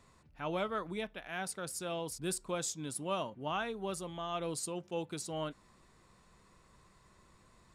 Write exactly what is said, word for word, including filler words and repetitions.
However, we have to ask ourselves this question as well. Why was Amado so focused on